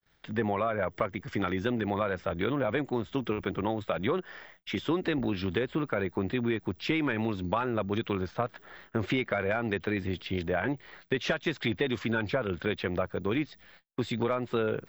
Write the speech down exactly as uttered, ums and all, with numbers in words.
demolarea, practic finalizăm demolarea stadionului, avem constructori pentru nou stadion și suntem județul care contribuie cu cei mai mulți bani la bugetul de stat în fiecare an de treizeci și cinci de ani. Deci și acest criteriu financiar îl trecem, dacă doriți. Cu siguranță